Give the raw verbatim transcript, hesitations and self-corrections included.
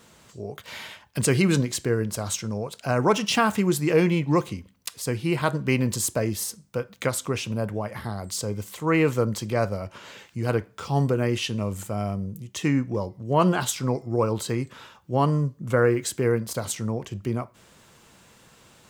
walk. And so he was an experienced astronaut. Uh, Roger Chaffee was the only rookie. So he hadn't been into space, but Gus Grisham and Ed White had. So the three of them together, you had a combination of um, two, well, one astronaut royalty, one very experienced astronaut who'd been up